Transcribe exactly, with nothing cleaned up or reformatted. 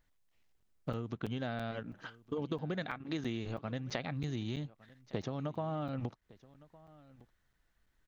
Ừ, và kiểu như là tôi tôi không biết nên ăn cái gì hoặc là nên tránh ăn cái gì ấy, để cho nó có mục